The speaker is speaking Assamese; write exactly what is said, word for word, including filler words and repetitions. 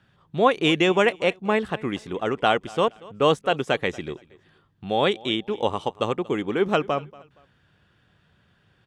মই এই দেওবাৰে এক মাইল সাঁতুৰিছিলোঁ আৰু তাৰ পিছত দহটা ডোছা খাইছিলোঁ। মই এইটো অহা সপ্তাহতো কৰিবলৈ ভাল পাম।